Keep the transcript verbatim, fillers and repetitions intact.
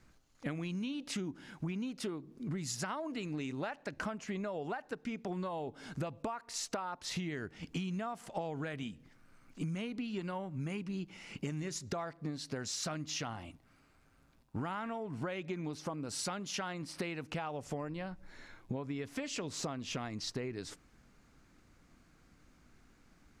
And we need to, we need to resoundingly let the country know, let the people know, the buck stops here. Enough already. Maybe, you know, maybe in this darkness there's sunshine. Ronald Reagan was from the Sunshine State of California. Well, the official Sunshine State is